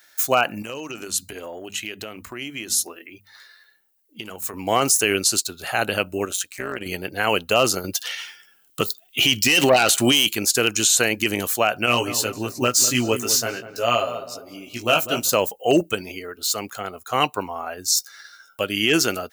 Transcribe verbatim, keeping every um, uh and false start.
flat no to this bill, which he had done previously. You know, for months they insisted it had to have border security, and it now it doesn't. But he did last week, instead of just saying giving a flat no, oh, he no, said, let's, let's, let's see what the what Senate, Senate does. does. And he, he left himself open here to some kind of compromise, but he isn't a